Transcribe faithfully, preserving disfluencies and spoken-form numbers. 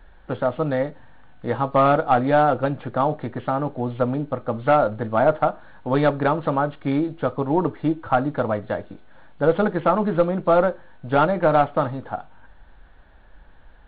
प्रशासन ने यहां पर आलियागंज गांव के किसानों को जमीन पर कब्जा दिलवाया था, वहीं अब ग्राम समाज की चक रोड भी खाली करवाई जाएगी। दरअसल किसानों की जमीन पर जाने का रास्ता नहीं था।